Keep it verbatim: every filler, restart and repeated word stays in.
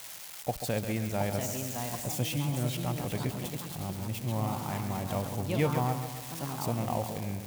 auch zu erwähnen sei, dass es verschiedene Standorte gibt, ähm, nicht nur einmal dort, wo wir waren, sondern auch in